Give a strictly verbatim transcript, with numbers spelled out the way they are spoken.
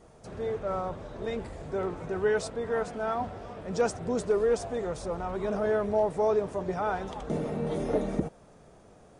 Uh, link the, the rear speakers now and just boost the rear speakers, so now we're going to hear more volume from behind.